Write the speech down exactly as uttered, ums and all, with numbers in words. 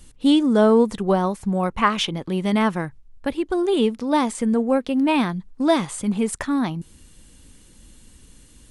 He loathed wealth more passionately than ever, but he believed less in the working man, less in his kind.